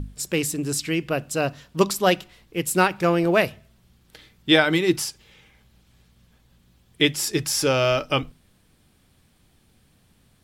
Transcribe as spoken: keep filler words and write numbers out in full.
space industry, but uh, looks like it's not going away. Yeah, I mean, it's it's it's uh, um,